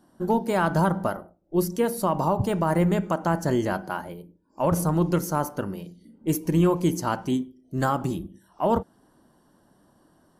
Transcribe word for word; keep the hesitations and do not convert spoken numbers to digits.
रंगों के आधार पर उसके स्वभाव के बारे में पता चल जाता है। और समुद्र शास्त्र में स्त्रियों की छाती, नाभि और